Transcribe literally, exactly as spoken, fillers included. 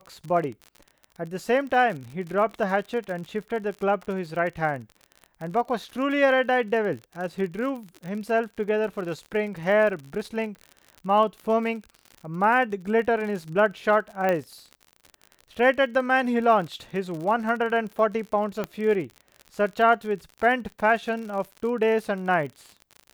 body. At the same time, he dropped the hatchet and shifted the club to his right hand. And Buck was truly a red-eyed devil as he drew himself together for the spring, hair bristling, mouth foaming, a mad glitter in his bloodshot eyes. Straight at the man he launched his one hundred forty pounds of fury, surcharged with pent passion of two days and nights.